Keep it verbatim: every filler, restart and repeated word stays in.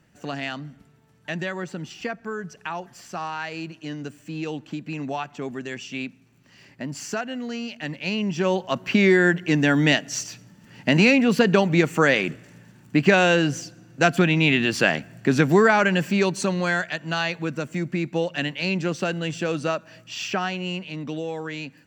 Bethlehem, and there were some shepherds outside in the field keeping watch over their sheep. And suddenly an angel appeared in their midst. And the angel said, don't be afraid, because that's what he needed to say. Because if we're out in a field somewhere at night with a few people and an angel suddenly shows up shining in glory